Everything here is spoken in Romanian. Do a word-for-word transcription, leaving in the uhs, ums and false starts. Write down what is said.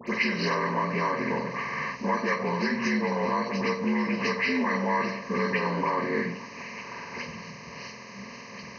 Percepția maghiarilor. Maghiar Convenției onorat drept unul dintre cei mai mari regii Ungariei.